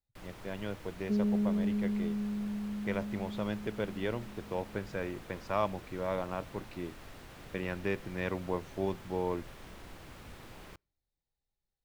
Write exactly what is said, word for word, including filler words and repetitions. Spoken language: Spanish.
en este año después de esa Copa América que, que lastimosamente perdieron, que todos pensé- pensábamos que iba a ganar porque venían de tener un buen fútbol,